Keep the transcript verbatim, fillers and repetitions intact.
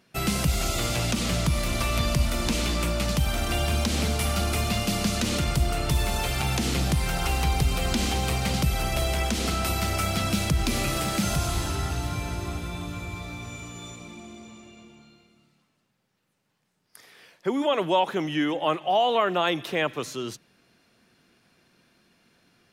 Hey, we want to welcome you on all our nine campuses.